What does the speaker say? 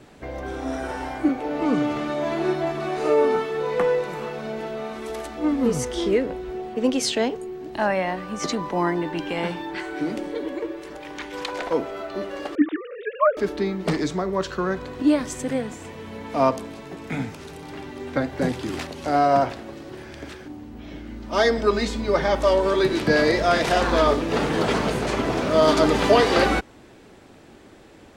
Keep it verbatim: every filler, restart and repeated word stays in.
He's cute. You think he's straight? Oh, yeah. He's too boring to be gay. Oh. fifteen? Is my watch correct? Yes, it is. Uh, thank, thank you. Uh, I am releasing you a half hour early today. I have a, uh, an appointment.